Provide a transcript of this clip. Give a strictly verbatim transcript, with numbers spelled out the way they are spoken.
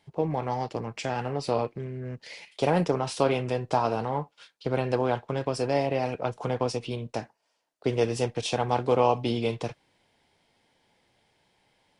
Un po' monotono, cioè non lo so, mhmm, chiaramente è una storia inventata, no, che prende poi alcune cose vere e al alcune cose finte. Quindi ad esempio c'era Margot Robbie che inter